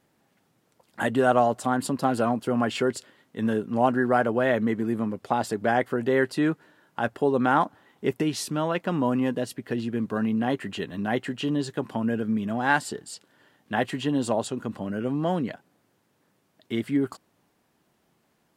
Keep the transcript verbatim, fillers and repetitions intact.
I do that all the time. Sometimes I don't throw my shirts in the laundry right away. I maybe leave them in a plastic bag for a day or two. I pull them out. If they smell like ammonia, that's because you've been burning nitrogen. And nitrogen is a component of amino acids. Nitrogen is also a component of ammonia. If you're